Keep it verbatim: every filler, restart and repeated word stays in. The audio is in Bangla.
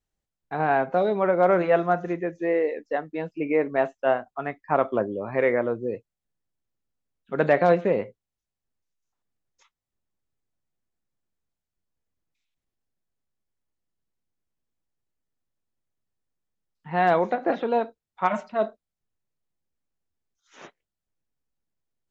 হ্যাঁ, তবে মনে করো রিয়াল মাদ্রিদের যে চ্যাম্পিয়ন্স লিগের ম্যাচটা অনেক খারাপ লাগলো, হেরে গেল যে। ওটা দেখা হয়েছে? হ্যাঁ, ওটাতে আসলে ফার্স্ট হাফ